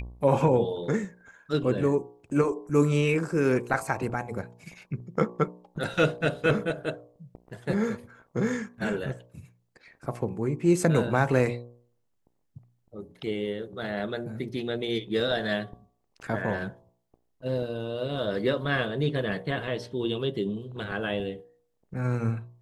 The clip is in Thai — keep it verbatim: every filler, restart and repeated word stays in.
โอ้โหโอ้โหอึ้งเลย โอ้รู้รู้รู้งี้ก็คือรักษาที่บ้านดีกว่า นั่นแหละ ครับผมอุ้ยพี่สนุกมากเออเลยโอเคแหมมันจริงๆมันมีอีกเยอะนะครับผม เออเยอะมากอันนี้ขนาดแค่ไฮสคูลยังไม่ถึงมหาลัยเลยเออ